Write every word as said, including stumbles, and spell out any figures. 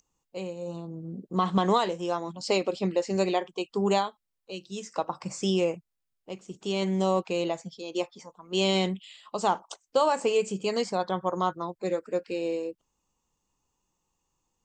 eh, más manuales, digamos. No sé, por ejemplo, siento que la arquitectura X capaz que sigue existiendo, que las ingenierías quizás también. O sea, todo va a seguir existiendo y se va a transformar, ¿no? Pero creo que